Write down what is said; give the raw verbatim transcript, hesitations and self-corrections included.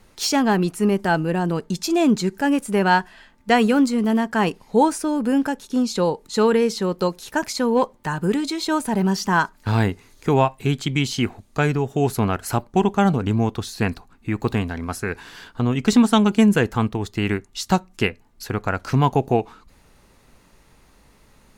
記者が見つめた村のいちねんじゅっかげつでは、だいよんじゅうななかい放送文化基金賞、奨励賞と企画賞をダブル受賞されました。はい、今日は エイチビーシー 北海道放送のある札幌からのリモート出演ということになります。あの生島さんが現在担当しているしたっけ、それから熊ここ、